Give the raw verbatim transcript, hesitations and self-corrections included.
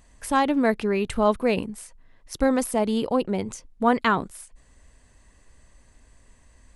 Oxide of mercury, twelve grains. Spermaceti ointment, one ounce.